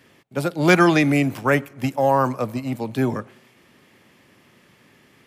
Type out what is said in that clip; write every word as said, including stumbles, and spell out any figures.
It doesn't literally mean break the arm of the evildoer.